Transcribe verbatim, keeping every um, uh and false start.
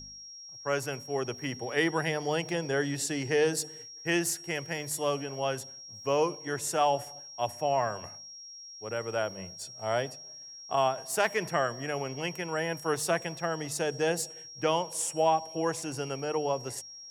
A president for the people. Abraham Lincoln, there you see his. His campaign slogan was, vote yourself a farm, whatever that means, all right? Uh, second term, you know, when Lincoln ran for a second term, he said this, don't swap horses in the middle of the